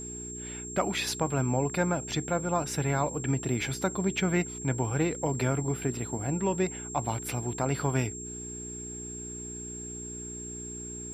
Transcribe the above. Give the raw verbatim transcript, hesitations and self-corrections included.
Ta už s Pavlem Molkem připravila seriál o Dmitriji Šostakovičovi nebo hry o Georgu Friedrichu Händlovi a Václavu Talichovi.